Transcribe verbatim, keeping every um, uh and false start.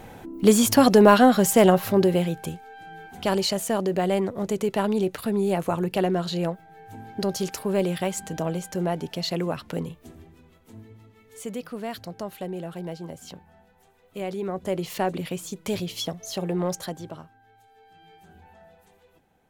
Les histoires de marins recèlent un fond de vérité, car les chasseurs de baleines ont été parmi les premiers à voir le calamar géant, dont ils trouvaient les restes dans l'estomac des cachalots harponnés. Ces découvertes ont enflammé leur imagination et alimentaient les fables et récits terrifiants sur le monstre à dix bras.